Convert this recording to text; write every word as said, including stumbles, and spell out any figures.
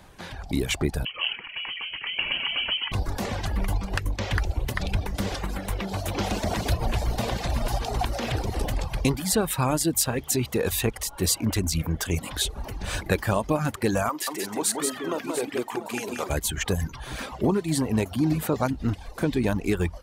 Wie er später In dieser Phase zeigt sich der Effekt des intensiven Trainings. Der Körper hat gelernt, den Muskeln immer wieder Glykogen bereitzustellen. Ohne diesen Energielieferanten könnte Jan-Erik